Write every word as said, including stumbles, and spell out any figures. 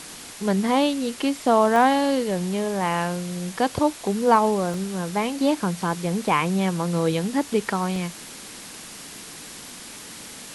Mình thấy những cái show đó gần như là kết thúc cũng lâu rồi mà bán vé concert vẫn chạy nha, mọi người vẫn thích đi coi nha.